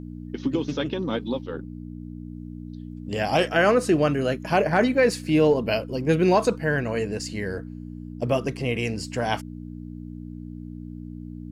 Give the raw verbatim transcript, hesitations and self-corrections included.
If we go second, I'd love her. Yeah, I, I honestly wonder, like, how how do you guys feel about, like, there's been lots of paranoia this year about the Canadiens draft